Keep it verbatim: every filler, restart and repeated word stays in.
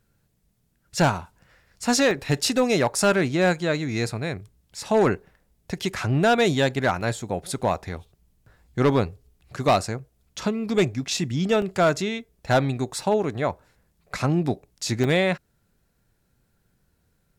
자, 사실 대치동의 역사를 이야기하기 위해서는 서울, 특히 강남의 이야기를 안 할 수가 없을 것 같아요. 여러분, 그거 아세요? 천구백육십이 년까지 대한민국 서울은요, 강북, 지금의